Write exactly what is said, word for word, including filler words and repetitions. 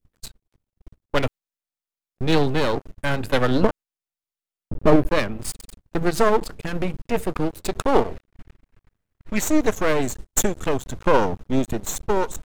when a nil-nil and there are lots at both ends, the result can be difficult to call. We see the phrase too close to call used in sports